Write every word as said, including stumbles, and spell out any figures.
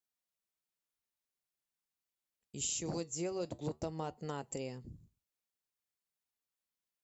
из чего делают глутамат натрия